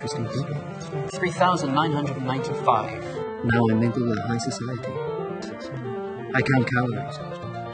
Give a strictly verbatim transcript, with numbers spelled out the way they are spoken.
three thousand nine hundred ninety-five. Now I mingle with high society. I count calories.